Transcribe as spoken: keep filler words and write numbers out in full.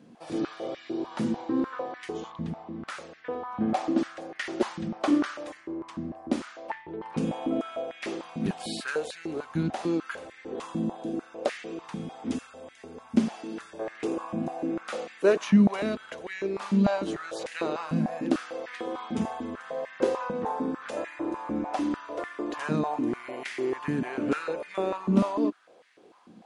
It says in the good book, that you wept when Lazarus died. Tell me, did it hurt, my love?